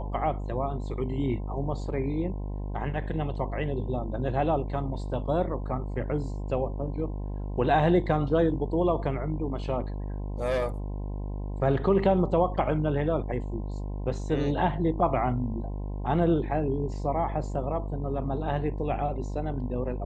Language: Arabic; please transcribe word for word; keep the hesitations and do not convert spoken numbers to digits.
توقعات سواء سعوديين او مصريين، احنا كنا متوقعين الهلال، لان الهلال كان مستقر وكان في عز توهجه، والاهلي كان جاي البطوله وكان عنده مشاكل اه فالكل كان متوقع ان الهلال حيفوز. بس الاهلي طبعا انا الصراحه استغربت انه لما الاهلي طلع هذه السنه من دوري